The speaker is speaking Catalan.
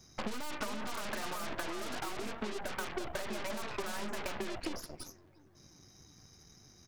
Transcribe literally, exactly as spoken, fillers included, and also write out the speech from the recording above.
Una tomba de creuar anterior hauria pogut afectar prèviament els forans d'aquests edificis.